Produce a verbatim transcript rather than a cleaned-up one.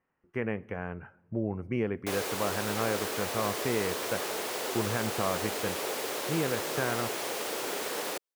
kenenkään muun mielipidettä, vaan hänen ajatuksensa on se, että kun hän saa sitten mielessään